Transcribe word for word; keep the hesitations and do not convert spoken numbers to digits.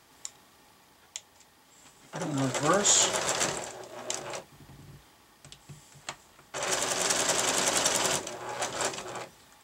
In reverse.